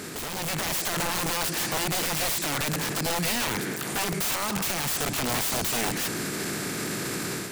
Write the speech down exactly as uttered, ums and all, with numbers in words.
When you guys started one of those, maybe if you started a new podcast that you listen to.